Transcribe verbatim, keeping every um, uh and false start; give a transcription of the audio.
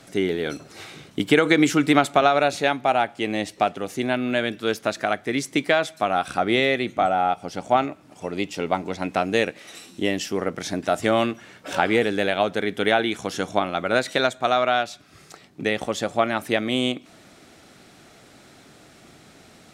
Castilla y León. Y quiero que mis últimas palabras sean para quienes patrocinan un evento de estas características, para Javier y para José Juan, mejor dicho, el Banco de Santander y en su representación Javier, el delegado territorial, y José Juan. La verdad es que las palabras de José Juan hacia mí